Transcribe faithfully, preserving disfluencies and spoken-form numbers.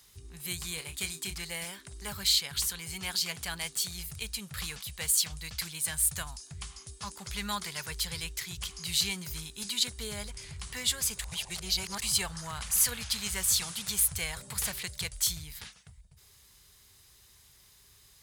Veiller à la qualité de l'air, la recherche sur les énergies alternatives est une préoccupation de tous les instants. En complément de la voiture électrique, du G N V et du G P L, Peugeot s'est occupé déjà pendant plusieurs mois sur l'utilisation du diester pour sa flotte captive.